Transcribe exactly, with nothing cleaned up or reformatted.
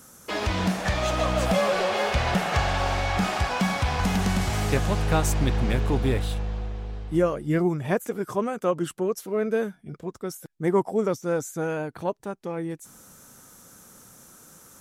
Der Podcast mit Mirko Birch. Ja, Jeroen, herzlich willkommen da bei Sportsfreunde im Podcast. Mega cool, dass das äh, geklappt hat, da jetzt